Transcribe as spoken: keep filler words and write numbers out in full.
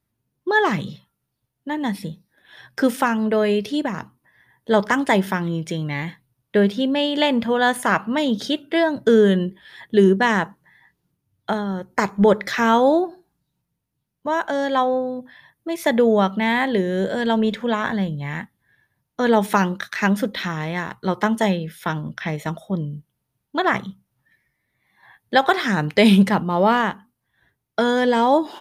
เมื่อไหร่? นั่นน่ะสิ คือฟังโดยที่แบบเราตั้งใจฟังจริง ๆ นะ โดยที่ไม่เล่นโทรศัพท์ ไม่คิดเรื่องอื่น หรือแบบ เอ่อ ตัดบทเขาว่า เออ เราไม่สะดวกนะ หรือ เออ เรามีธุระ อะไรอย่างเงี้ย เออ เราฟัง ค ครั้งสุดท้ายอะ เราตั้งใจฟังใครสักคนเมื่อไหร่? แล้วก็ถาม ตัวเอง กลับมาว่า เออ แล้ว